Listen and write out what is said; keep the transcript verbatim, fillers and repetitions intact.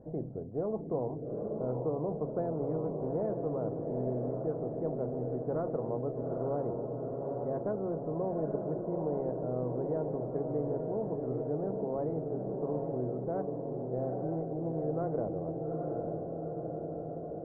Дело в том, что ну, постоянно язык меняется наш, и, естественно, с кем, как не с оператором, об этом поговорить. И оказывается, новые допустимые э, варианты употребления слов утверждены в словаре Института русского языка э, имени Виноградова.